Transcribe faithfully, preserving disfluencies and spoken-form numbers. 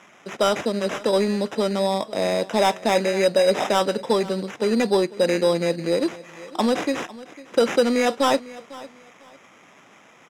Daha sonra işte oyun motoruna o e, karakterleri ya da eşyaları koyduğumuzda yine boyutlarıyla oynayabiliyoruz. Ama siz tasarımı yaparken